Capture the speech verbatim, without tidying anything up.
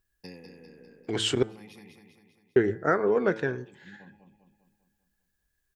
والسودان. انا بقول لك يعني